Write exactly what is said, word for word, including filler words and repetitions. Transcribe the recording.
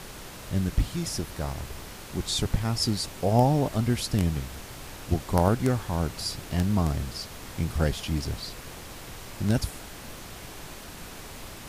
And the peace of God, which surpasses all understanding, will guard your hearts and minds in Christ Jesus. And that's